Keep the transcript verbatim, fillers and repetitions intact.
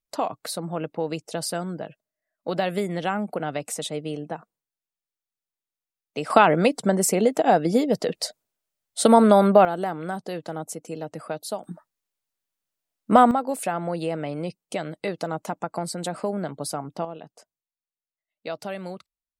tak som håller på att vittra sönder och där vinrankorna växer sig vilda. Det är charmigt, men det ser lite övergivet ut. Som om någon bara lämnat utan att se till att det sköts om. Mamma går fram och ger mig nyckeln utan att tappa koncentrationen på samtalet. Jag tar emot